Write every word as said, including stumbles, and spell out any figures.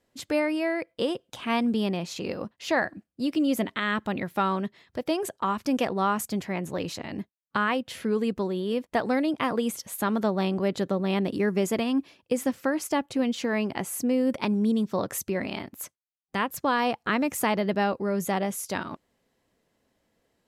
barrier, it can be an issue. Sure, you can use an app on your phone, but things often get lost in translation. I truly believe that learning at least some of the language of the land that you're visiting is the first step to ensuring a smooth and meaningful experience. That's why I'm excited about Rosetta Stone.